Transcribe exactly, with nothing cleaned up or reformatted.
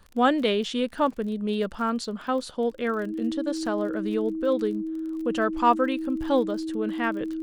One day she accompanied me upon some household errand into the cellar of the old building, which our poverty compelled us to inhabit.